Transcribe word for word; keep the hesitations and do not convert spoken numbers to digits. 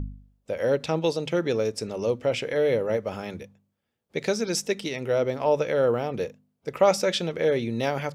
The air tumbles and turbulates in the low-pressure area right behind it. Because it is sticky and grabbing all the air around it, the cross-section of air you now have